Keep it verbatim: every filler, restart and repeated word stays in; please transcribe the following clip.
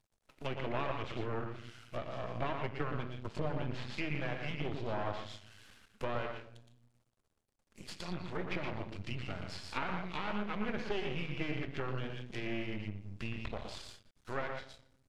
like a lot of us were, uh, about McDermott's performance in that Eagles loss, but he's done a great job with the defense. I'm, I'm, I'm going to say he gave McDermott a B plus, correct?